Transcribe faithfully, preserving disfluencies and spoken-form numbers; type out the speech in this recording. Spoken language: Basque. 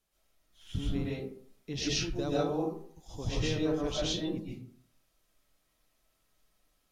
zure esku dago Joseba Jaseniti.